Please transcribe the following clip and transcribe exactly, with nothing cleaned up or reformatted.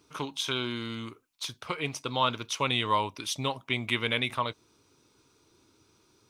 difficult to to put into the mind of a twenty-year-old that's not been given any kind of